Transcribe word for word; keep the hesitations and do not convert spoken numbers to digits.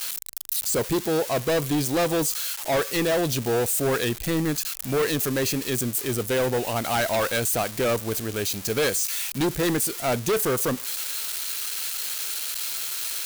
So people above these levels are ineligible for a payment. More information is, is available on I R S dot gov with relation to this. New payments uh, differ from